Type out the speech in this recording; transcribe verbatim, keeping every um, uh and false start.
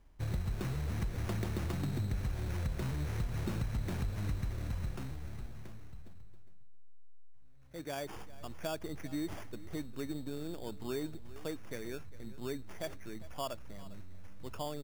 Hey guys, I'm proud to introduce the Pig Brigandine or Brig plate carrier and Brig test rig product family. We're calling